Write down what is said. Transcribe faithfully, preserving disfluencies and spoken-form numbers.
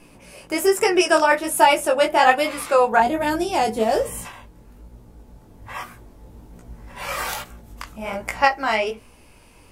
This is going to be the largest size, so with that I'm going to just go right around the edges and cut my